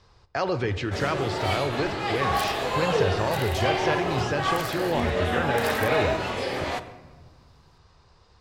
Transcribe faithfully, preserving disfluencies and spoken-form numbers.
Elevate your travel style with Quinch. Quinch has all the jet-setting essentials you'll want for your next getaway.